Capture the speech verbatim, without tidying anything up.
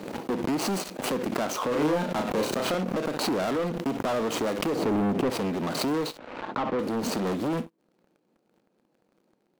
Επίσης, θετικά σχόλια απέσπασαν μεταξύ άλλων οι παραδοσιακές ελληνικές ενδυμασίες από την συλλογή